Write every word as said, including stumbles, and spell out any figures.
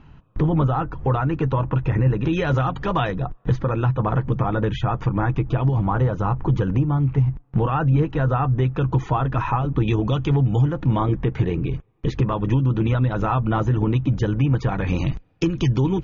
तो वो मजाक उड़ाने के तौर पर कहने लगे ये अजाब कब आएगा। इस पर अल्लाह तबारक व तआला ने इरशाद फरमाया कि क्या वो हमारे अजाब को जल्दी मांगते हैं। मुराद यह है कि अजाब देखकर कुफ्फार का हाल तो ये होगा कि वो मोहलत मांगते फिरेंगे, इसके बावजूद वो दुनिया में अजाब नाजिल होने की जल्दी मचा रहे हैं। इनके दोनों